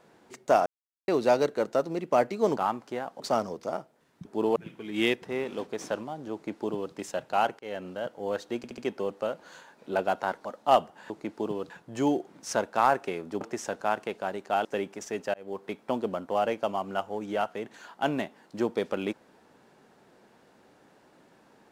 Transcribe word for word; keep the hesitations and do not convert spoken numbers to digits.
उजागर करता तो मेरी पार्टी को काम किया नुकसान होता। पूर्व बिल्कुल ये थे लोकेश शर्मा, जो कि पूर्ववर्ती सरकार के अंदर ओएसडी के तौर पर लगातार, और अब कि पूर्व जो सरकार के जो सरकार के कार्यकाल तरीके से, चाहे वो टिकटों के बंटवारे का मामला हो या फिर अन्य जो पेपर लीक